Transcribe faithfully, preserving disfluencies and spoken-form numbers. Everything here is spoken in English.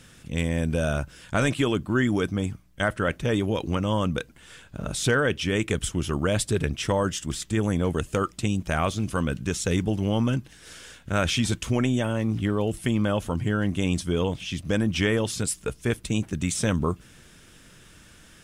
And uh, I think you'll agree with me after I tell you what went on, but uh, Sarah Jacobs was arrested and charged with stealing over thirteen thousand dollars from a disabled woman. Uh, she's a twenty-nine-year-old female from here in Gainesville. She's been in jail since the fifteenth of December.